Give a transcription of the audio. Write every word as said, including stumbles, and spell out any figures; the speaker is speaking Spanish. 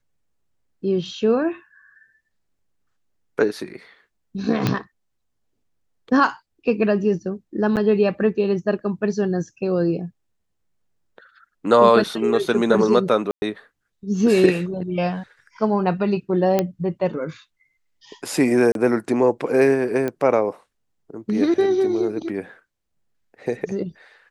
You sure? Pues sí. Ah, qué gracioso. La mayoría prefiere estar con personas que odia. No, eso cincuenta y nos ocho por terminamos ciento. matando ahí. Sí, sería como una película de, de terror. Sí, de- del último eh, eh, parado. En pie, el último de pie. Sí.